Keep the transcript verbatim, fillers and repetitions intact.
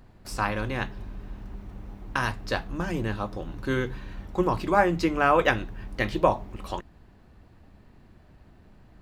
ไซด์แล้วเนี่ยอาจจะไม่นะครับผมคือคุณหมอคิดว่าจริงๆแล้วอย่างอย่างที่บอกของ